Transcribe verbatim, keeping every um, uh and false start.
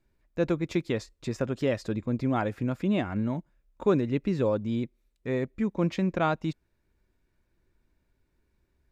dato che ci è, chiesto, ci è stato chiesto di continuare fino a fine anno con degli episodi eh, più concentrati